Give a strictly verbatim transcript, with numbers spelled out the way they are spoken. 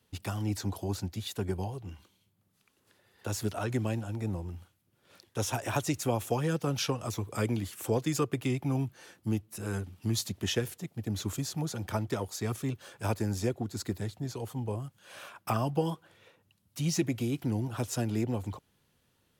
ich gar nie zum großen Dichter geworden. Das wird allgemein angenommen. Das er hat sich zwar vorher dann schon, also eigentlich vor dieser Begegnung mit äh, Mystik beschäftigt, mit dem Sufismus, er kannte auch sehr viel, er hatte ein sehr gutes Gedächtnis offenbar, aber diese Begegnung hat sein Leben auf den Kopf